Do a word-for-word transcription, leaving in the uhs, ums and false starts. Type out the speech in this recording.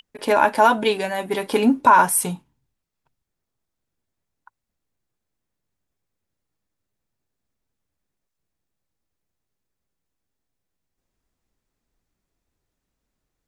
aquela, aquela briga, né? Vira aquele impasse.